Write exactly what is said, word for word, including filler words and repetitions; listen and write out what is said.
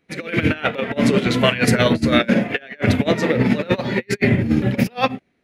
got him in that, but Bonzo was just funny as hell, so yeah, go to Bonzo, but whatever, easy. What's up?